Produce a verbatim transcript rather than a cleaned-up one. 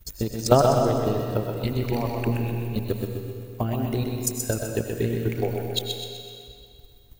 exaggerated of any wrongdoing in the findings of the Bay reports.